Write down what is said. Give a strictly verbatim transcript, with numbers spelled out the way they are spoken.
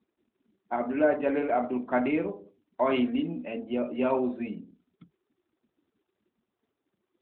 Abdullah Jalil Abdul Qadir, Oi Lin, and Yao Zi.